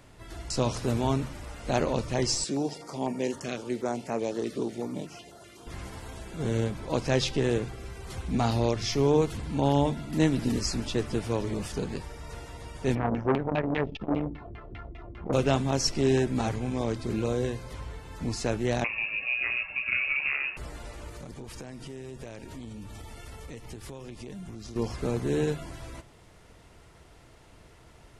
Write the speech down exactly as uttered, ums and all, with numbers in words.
ساختمان در آتش سوخت کامل، تقریبا طبقه دومش. آتش که مهار شد ما نمیدونستیم چه اتفاقی افتاده. به منزل برگشتیم. یادم هست که مرحوم آیت الله موسوی گفتن که در این اتفاقی که امروز رخ داده